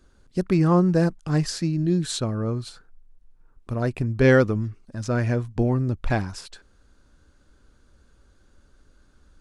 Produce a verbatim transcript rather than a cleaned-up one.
Yet beyond that I see new sorrows, but I can bear them as I have borne the past.